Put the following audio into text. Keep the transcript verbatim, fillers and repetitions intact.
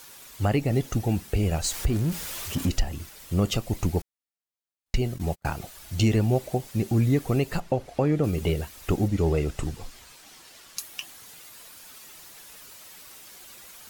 Mariga ne tugo mpira Spain gi Italy. Nochako tugo tin mokalo. Diere moko ne olieko ne ka ok oyudo medela to obiro weyo tugo.